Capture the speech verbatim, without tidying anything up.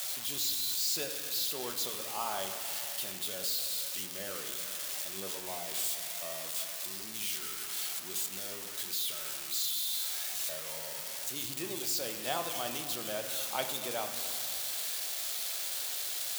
to just sit stored so that I can just be merry and live a life of leisure with no concerns at all. He, he didn't even say, now that my needs are met, I can get out